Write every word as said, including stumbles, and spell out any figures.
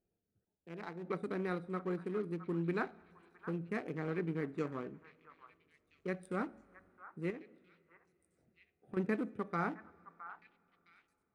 এর আগের ক্লাসত আমি আলোচনা করেছিল যে কোনবিলাক সংখ্যা এগারোরে বিভাজ্য হয়। ইয়াত চোৱা যে সংখ্যাটোত থকা